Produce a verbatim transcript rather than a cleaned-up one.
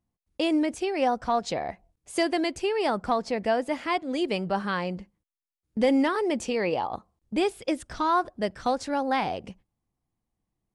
in material culture. So the material culture goes ahead, leaving behind the non-material. This is called the cultural lag.